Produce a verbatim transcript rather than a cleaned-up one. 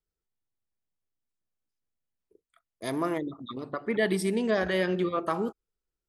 Emang enak banget, tapi dah di sini nggak ada yang jual tahu.